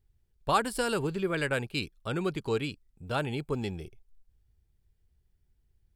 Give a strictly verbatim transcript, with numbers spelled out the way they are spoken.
పాఠశాల వదిలి వెళ్ళడానికి అనుమతి కోరి దానిని పొందింది.